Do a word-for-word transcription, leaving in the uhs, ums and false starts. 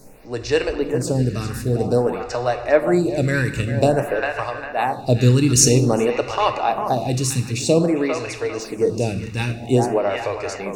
legitimately concerned about affordability, to let every American benefit from that ability to save money at the pump. I, I just think there's so many reasons for this to get done. That is what our focus needs